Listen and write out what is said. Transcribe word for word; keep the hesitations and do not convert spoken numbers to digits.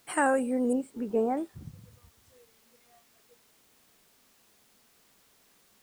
How your niece began?